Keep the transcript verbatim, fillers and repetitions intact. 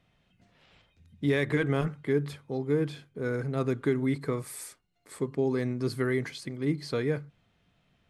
Yeah, good man. Good. All good. Uh, another good week of football in this very interesting league. So yeah.